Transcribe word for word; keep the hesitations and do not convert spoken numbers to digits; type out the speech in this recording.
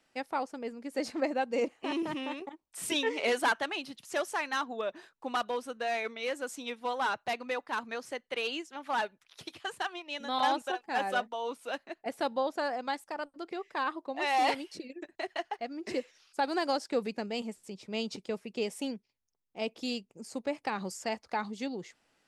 é falsa mesmo que seja verdadeira. Uhum. Sim, exatamente. Tipo, se eu sair na rua com uma bolsa da Hermes, assim, e vou lá, pego meu carro, meu C três, vou falar, o que que essa menina Nossa, tá andando com essa bolsa? Essa bolsa é mais cara do que o carro, como é. assim? É mentira. É mentira. Sabe um negócio que eu vi também recentemente, que eu fiquei assim, é que supercarros, certo? Carros de luxo.